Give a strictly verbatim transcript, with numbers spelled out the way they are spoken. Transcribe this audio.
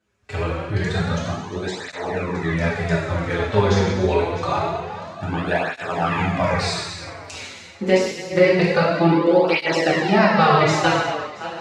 kello yhdeksäntoista uutisten jälkeen jatkamme vielä toisen puolikkaan tämän jääkaalon parissa. Mites Rebekka, kun luokin tästä jääkaallista